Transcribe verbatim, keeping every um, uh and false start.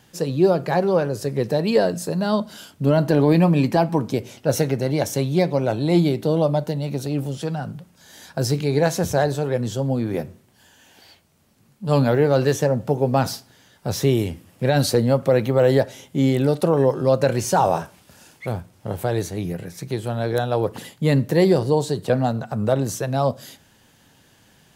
Siguió a cargo de la Secretaría del Senado durante el gobierno militar porque la Secretaría seguía con las leyes y todo lo demás tenía que seguir funcionando. Así que gracias a él se organizó muy bien. Don Gabriel Valdés era un poco más así, gran señor por aquí y para allá, y el otro lo, lo aterrizaba, Rafael Ezeguirre, así que hizo una gran labor. Y entre ellos dos se echaron a andar el Senado.